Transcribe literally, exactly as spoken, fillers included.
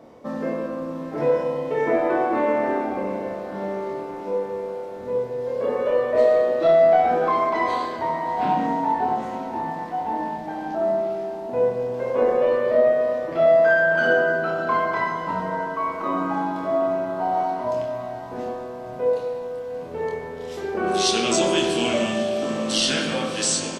Żelazowej woli drzewa wysokie.